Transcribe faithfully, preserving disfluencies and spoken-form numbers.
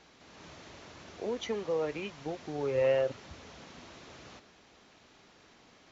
Учим говорить букву «Р».